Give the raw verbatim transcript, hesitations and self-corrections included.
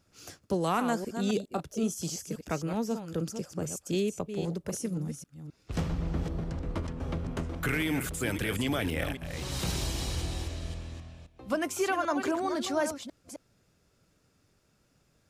планах и оптимистических прогнозах крымских властей по поводу посевной. Крым в центре внимания. В аннексированном Крыму началась